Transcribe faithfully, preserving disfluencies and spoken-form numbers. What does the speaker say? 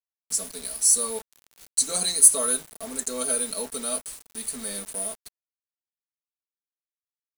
something else. So to go ahead and get started, I'm going to go ahead and open up the command prompt.